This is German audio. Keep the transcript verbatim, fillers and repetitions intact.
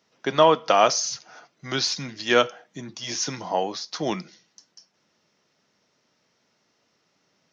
Genau das müssen wir in diesem Haus tun.